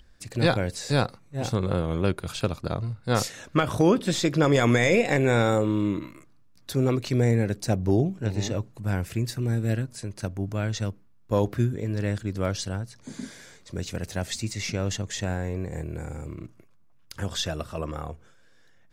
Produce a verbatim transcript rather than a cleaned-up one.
Die knappert. Ja, ja. ja. dat is een uh, leuke, gezellige dame. Ja. Maar goed, dus ik nam jou mee en um, toen nam ik je mee naar de Taboe. Dat mm-hmm. is ook waar een vriend van mij werkt. Een Taboe-bar is heel popu in de Regulier Dwarsstraat. Het is een beetje waar de travestietenshows ook zijn en um, heel gezellig allemaal.